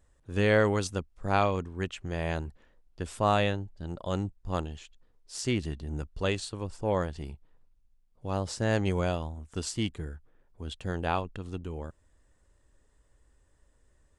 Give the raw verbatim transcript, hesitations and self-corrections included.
There was the proud rich man, defiant and unpunished, seated in the place of authority, while Samuel, the seeker, was turned out of the door.